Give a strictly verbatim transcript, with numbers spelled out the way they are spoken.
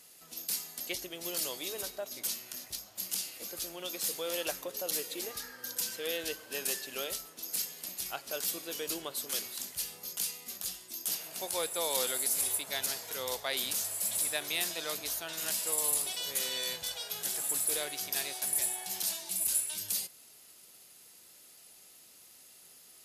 que este pingüino no vive en la Antártica. Este pingüino que se puede ver en las costas de Chile, se ve desde, desde Chiloé hasta el sur de Perú más o menos. Un poco de todo lo que significa nuestro país y también de lo que son nuestros, eh, nuestras culturas originarias también.